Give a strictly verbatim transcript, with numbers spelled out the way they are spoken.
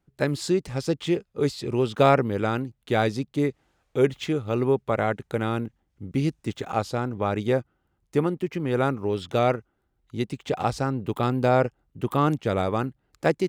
تَمہِ سۭتۍ ہسا چھِ أسۍ روزگار مِلان کیازِ کہِ أڑۍ چھِ حٔلوٕ پَراٹھ کٕنان بِہِتھ تہِ چھِ آسان واریاہ تِمن تہِ چھُ مِلان روزگار ییٚتِکۍ چھِ آسان دُکاندار دُکان چلاوان تَتہِ